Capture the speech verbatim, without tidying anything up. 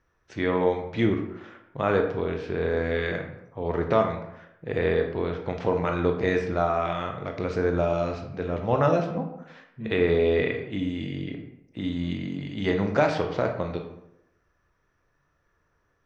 Pure, ¿vale? Pues, eh, o Return, eh, pues conforman lo que es la, la clase de las, de las mónadas, ¿no? Eh, y, y, y en un caso, ¿sabes? Cuando